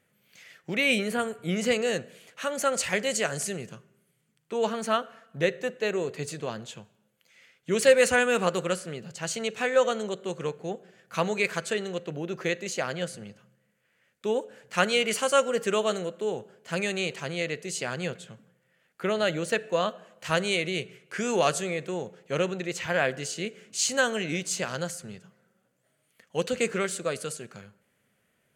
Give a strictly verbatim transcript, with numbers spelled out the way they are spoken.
우리의 인상, 인생은 항상 잘 되지 않습니다. 또 항상 내 뜻대로 되지도 않죠. 요셉의 삶을 봐도 그렇습니다. 자신이 팔려가는 것도 그렇고 감옥에 갇혀있는 것도 모두 그의 뜻이 아니었습니다. 또 다니엘이 사자굴에 들어가는 것도 당연히 다니엘의 뜻이 아니었죠. 그러나 요셉과 다니엘이 그 와중에도 여러분들이 잘 알듯이 신앙을 잃지 않았습니다. 어떻게 그럴 수가 있었을까요?